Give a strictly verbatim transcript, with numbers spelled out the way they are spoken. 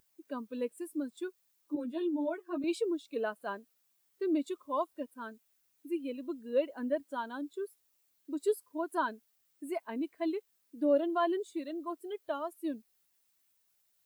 کمپلیکسس منٛز چھ کونجل موڑ ہمیشہٕ مشکل آسان، تہٕ مےٚ چھ خوف گژھان ز ییٚلہ بہٕ گٲڑۍ انٛدر ژانان چھس بہٕ چھس کھوژان ز انہِ كھلہِ دورن والین شرین گوٚژھ نہٕ ٹاس یُن۔